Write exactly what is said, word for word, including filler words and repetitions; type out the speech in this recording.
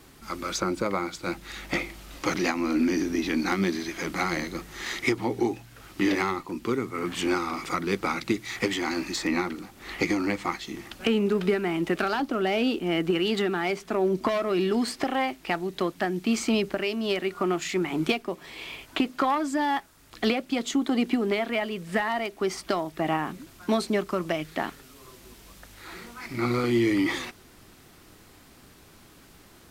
abbastanza vasta, eh, parliamo del mese di gennaio, mese di febbraio, ecco, che poi oh, bisognava comporre, però bisognava fare le parti e bisognava insegnarle, e che non è facile. E indubbiamente, tra l'altro lei eh, dirige, maestro, un coro illustre che ha avuto tantissimi premi e riconoscimenti. Ecco, che cosa le è piaciuto di più nel realizzare quest'opera, Monsignor Corbetta? No, io...